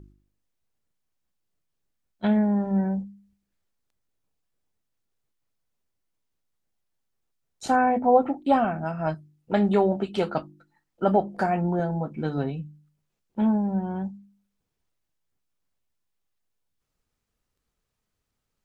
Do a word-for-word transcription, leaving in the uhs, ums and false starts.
อืมใช่เพราะว่าทุกอย่างอะค่ะมันโยงไปเกี่ยวกับระบบการเมืองหมดเลยอืม